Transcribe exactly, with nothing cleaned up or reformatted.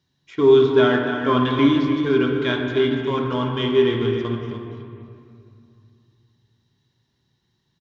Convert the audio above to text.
shows that Tonelli's theorem can fail for non-measurable functions.